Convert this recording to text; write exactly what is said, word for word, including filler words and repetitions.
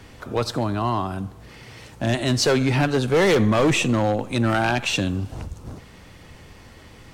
what's going on. And, and so you have this very emotional interaction